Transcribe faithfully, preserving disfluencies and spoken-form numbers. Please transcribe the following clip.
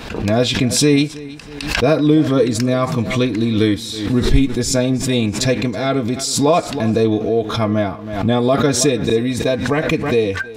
Now as you can see, that louver is now completely loose. Repeat the same thing. Take them out of its slot and they will all come out. Now like I said, there is that bracket there.